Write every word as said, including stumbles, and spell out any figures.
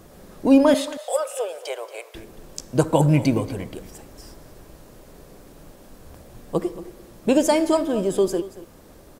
We must also interrogate the cognitive authority of science. Okay? Because science also is a social.